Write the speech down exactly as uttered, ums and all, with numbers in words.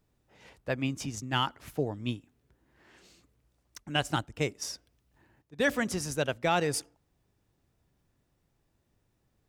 That means he's not for me. And that's not the case. The difference is, is that if God is